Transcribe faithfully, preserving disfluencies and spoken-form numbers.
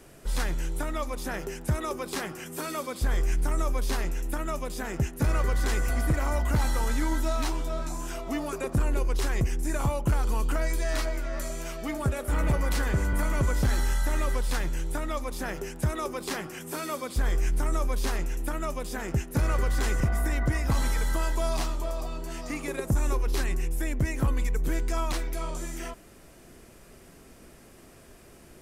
Turn over chain, turn over chain, turn over chain, turn over chain, turn over chain, turn over chain. You see the whole crowd going user. We want the turn over chain. See the whole crowd going crazy. We want that turn over chain, turn over chain, turn over chain, turn over chain, turn over chain, turn over chain, turn over chain, turn over chain, turn over chain. You see big homie get the fumble, he get a turn over chain. See big homie get the pick up.